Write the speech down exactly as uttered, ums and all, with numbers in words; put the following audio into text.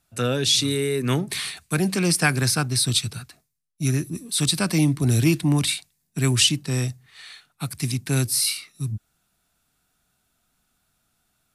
și, nu? Părintele este agresat de societate. Societatea impune ritmuri, reușite, activități,